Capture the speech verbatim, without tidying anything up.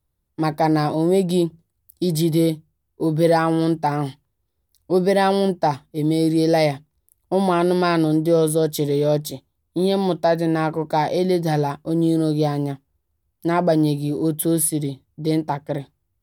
maka na o nweghị ijide obere anwụnta ahụ. Obere anwụnta emeriela ya. Ụmụ anụmanụ ndị ọzọ chịrị ya ọchị. Ihe mmụta dị n'akụkọ a: eledala onye iro gị anya, n'agbanyeghị otu o siri dị ntakịrị.